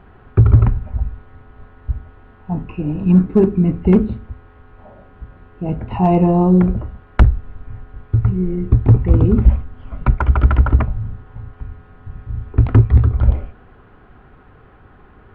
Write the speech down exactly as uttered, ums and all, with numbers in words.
Okay, input message. Get title is space.